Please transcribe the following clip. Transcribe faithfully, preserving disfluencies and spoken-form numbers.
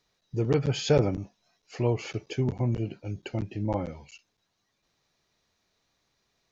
The River Severn flows for two hundred and twenty miles.